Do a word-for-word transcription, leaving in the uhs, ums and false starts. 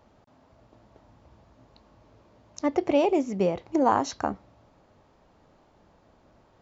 а ты прелесть сбер милашка